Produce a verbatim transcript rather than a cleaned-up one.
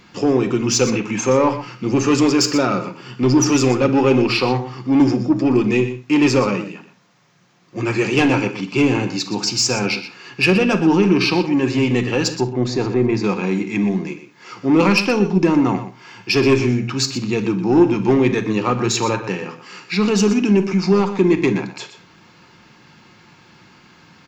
et que nous sommes les plus forts, nous vous faisons esclaves, nous vous faisons labourer nos champs, ou nous vous coupons le nez et les oreilles. » On n'avait rien à répliquer à un discours si sage. J'allais labourer le champ d'une vieille négresse pour conserver mes oreilles et mon nez. On me racheta au bout d'un an. J'avais vu tout ce qu'il y a de beau, de bon et d'admirable sur la terre. Je résolus de ne plus voir que mes pénates.